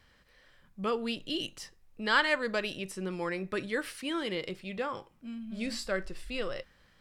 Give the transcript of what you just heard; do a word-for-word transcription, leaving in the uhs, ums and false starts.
But we eat. Not everybody eats in the morning, but you're feeling it if you don't. Mm-hmm. You start to feel it.